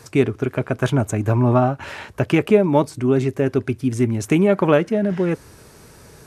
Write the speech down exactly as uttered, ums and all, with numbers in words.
je doktorka Kateřina Cajdamlová. Tak jak je moc důležité to pití v zimě? Stejně jako v létě, nebo je